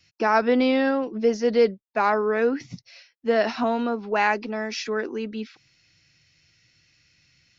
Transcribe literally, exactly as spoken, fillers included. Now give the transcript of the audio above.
Gobineau visited Bayreuth, the home of Wagner, shortly before.